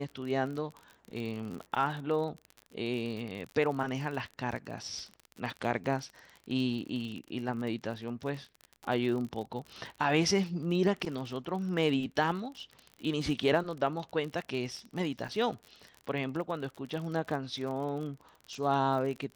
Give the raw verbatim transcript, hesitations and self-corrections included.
estudiando, eh, hazlo, eh, pero maneja las cargas, las cargas y, y, y la meditación pues ayuda un poco. A veces mira que nosotros meditamos y ni siquiera nos damos cuenta que es meditación. Por ejemplo, cuando escuchas una canción suave que